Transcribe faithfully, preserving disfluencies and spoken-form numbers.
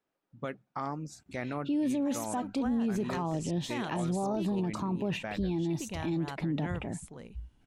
But arms cannot He was a respected musicologist as well as an accomplished pianist and conductor.